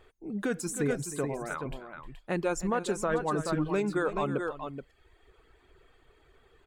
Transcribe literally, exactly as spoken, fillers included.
Good to see him still around. And as much as I wanted to linger on the